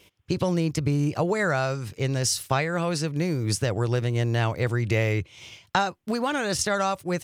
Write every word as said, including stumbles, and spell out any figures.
people need to be aware of in this fire hose of news that we're living in now every day. Uh, we wanted to start off with